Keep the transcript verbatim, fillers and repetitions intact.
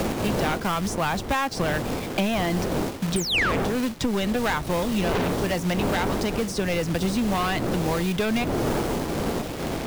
dot com slash bachelor, and just enter to win the raffle. You know, you put as many raffle tickets, donate as much as you want. The more you donate,